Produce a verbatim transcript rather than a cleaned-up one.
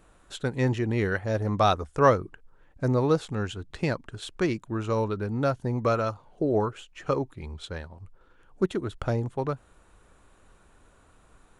The engineer had him by the throat, and the listener's attempt to speak resulted in nothing but a hoarse, choking sound, which it was painful to